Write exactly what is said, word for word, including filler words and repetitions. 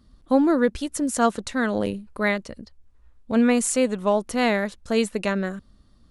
Homer repeats himself eternally, granted. One may say that Voltaire plays the gamin.